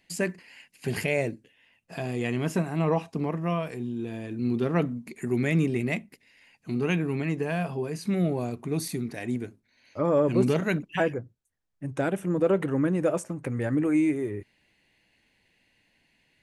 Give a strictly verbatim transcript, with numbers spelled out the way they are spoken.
نفسك في الخيال. آه يعني مثلا انا رحت مره ال- المدرج الروماني اللي هناك. المدرج الروماني ده هو اسمه آه، كولوسيوم تقريبا. اه اه بص المدرج ده حاجة. انت عارف المدرج الروماني ده اصلا كان بيعملوا ايه؟